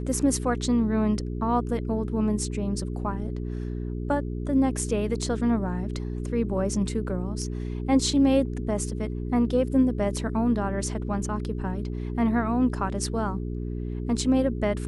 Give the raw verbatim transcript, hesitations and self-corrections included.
This misfortune ruined all the old woman's dreams of quiet. But the next day the children arrived, three boys and two girls, and she made the best of it and gave them the beds her own daughters had once occupied, and her own cot as well. And she made a bed